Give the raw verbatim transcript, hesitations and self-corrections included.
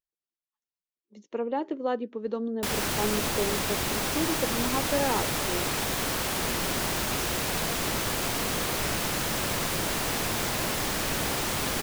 Відправляти владі повідомлення про стан міської інфраструктури та вимагати реакції.